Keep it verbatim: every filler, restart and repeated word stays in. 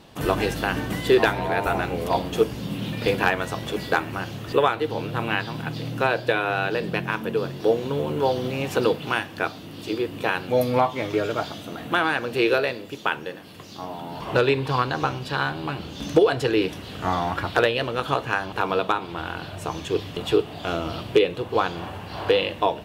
ล็อกเอสตาชื่อดังแล้วตอนนั้นออกชุดเพลงไทยมาสองชุดดังมากระหว่างที่ผมทำงานท้องอัดก็จะเล่นแบ็กอัพไปด้วยวงนู้นวงนี้สนุกมากกับชีวิตการวงล็อกอย่างเดียวหรือเปล่าครับสมัยไม่ไม่บางทีก็เล่นพี่ปั่นด้วยนะนรินทร์นะบางช้างบ้างปุ๊อัญชลีอ๋อครับอะไรเงี้ยมันก็เข้าทางทำอัลบั้มมาสองชุดชุดเอ่อเปลี่ยนทุกวันไปออก